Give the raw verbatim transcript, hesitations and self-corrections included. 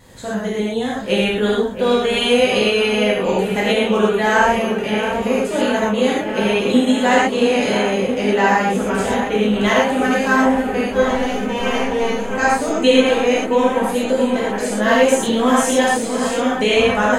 Personas detenidas, eh, producto de eh, o que estarían involucradas en, en estos hechos, y también eh, indica que eh, en las informaciones preliminares que manejamos respecto de, de, de estos casos tiene que ver con conflictos interpersonales y no así la asociación de bandas